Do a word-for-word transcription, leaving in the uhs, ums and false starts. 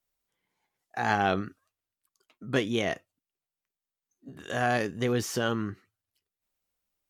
Um, but yeah, uh, there was some